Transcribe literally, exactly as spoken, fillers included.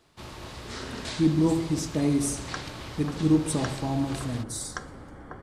He broke his ties with groups of former friends.